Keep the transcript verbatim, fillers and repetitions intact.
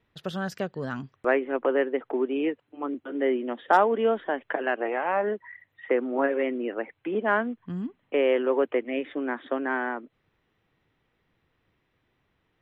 las personas que acudan? Vais a poder descubrir un montón de dinosaurios a escala real, se mueven y respiran. Uh-huh. Eh, luego tenéis una zona